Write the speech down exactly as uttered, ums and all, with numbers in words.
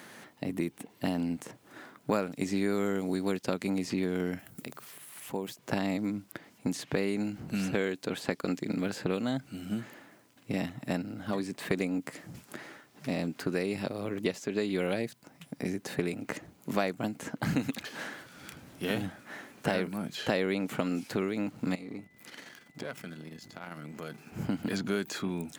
I did. And well, is your we were talking is your like fourth time in Spain, mm. third or second in Barcelona? Mm-hmm. Yeah. And how is it feeling um, today or yesterday you arrived? Is it feeling vibrant? Yeah. Tire- much. Tiring from touring, maybe? Definitely it's tiring, but it's good to